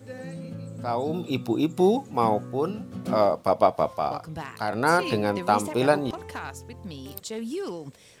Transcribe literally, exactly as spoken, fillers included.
kaum ibu-ibu maupun uh, bapak-bapak, karena dengan tampilan